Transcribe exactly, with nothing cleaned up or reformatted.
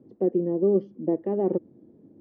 patinadors de cada